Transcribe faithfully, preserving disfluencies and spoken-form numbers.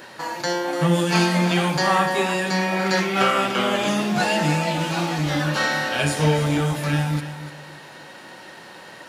Put in your pocket not one penny. As for your friend,